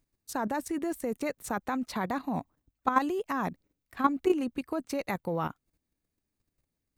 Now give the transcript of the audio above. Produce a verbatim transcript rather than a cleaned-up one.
ᱥᱟᱫᱟᱥᱤᱫᱟᱹ ᱥᱮᱪᱮᱫ ᱥᱟᱛᱟᱢ ᱪᱷᱟᱰᱟ ᱦᱚᱸ ᱯᱟᱞᱤ ᱟᱨ ᱠᱷᱟᱢᱛᱤ ᱞᱤᱯᱤ ᱠᱚ ᱪᱮᱫ ᱟᱠᱚᱣᱟ ᱾